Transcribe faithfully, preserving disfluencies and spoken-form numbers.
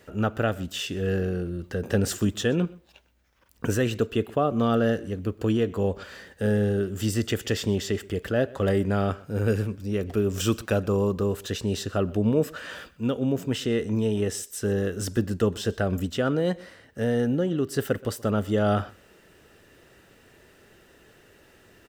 naprawić ten, ten swój czyn, zejść do piekła, no ale jakby po jego wizycie wcześniejszej w piekle, kolejna jakby wrzutka do, do wcześniejszych albumów, no umówmy się, nie jest zbyt dobrze tam widziany, no i Lucyfer postanawia